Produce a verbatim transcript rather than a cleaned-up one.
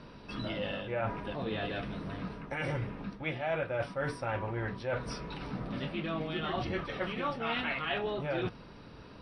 Yeah. Yeah. Oh yeah, definitely. We had it that first time, but we were gypped. And if you don't win, I'll. If you don't win, I will yeah. do.